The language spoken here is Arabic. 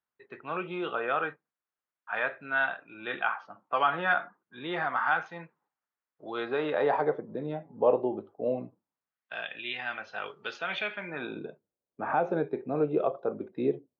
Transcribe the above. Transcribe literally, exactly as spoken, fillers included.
التكنولوجي غيّرت حياتنا للأحسن، طبعًا هي ليها محاسن وزي أي حاجة في الدنيا برضه بتكون آآ ليها مساوئ، بس أنا شايف إن ال محاسن التكنولوجي أكتر بكتير